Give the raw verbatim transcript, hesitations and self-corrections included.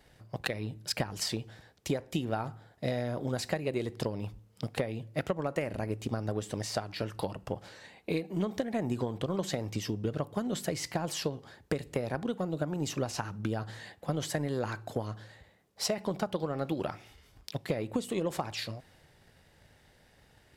ok, scalzi, ti attiva eh, una scarica di elettroni. Ok? È proprio la terra che ti manda questo messaggio al corpo e non te ne rendi conto, non lo senti subito, però quando stai scalzo per terra, pure quando cammini sulla sabbia, quando stai nell'acqua, sei a contatto con la natura. Ok? Questo io lo faccio.